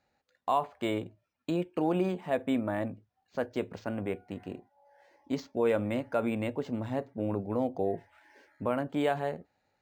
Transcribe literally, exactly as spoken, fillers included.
Of के ए truly happy man, सच्चे प्रसन्न व्यक्ति के। इस पोयम में कवि ने कुछ महत्वपूर्ण गुणों को वर्णन किया है।